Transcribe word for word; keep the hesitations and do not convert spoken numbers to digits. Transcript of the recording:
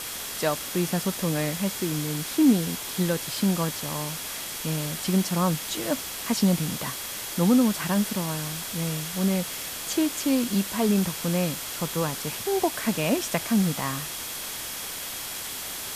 직접 의사소통을 할 수 있는 힘이 길러지신 거죠. 예, 지금처럼 쭉 하시면 됩니다. 너무너무 자랑스러워요. 네, 오늘 칠칠이팔 님 덕분에 저도 아주 행복하게 시작합니다.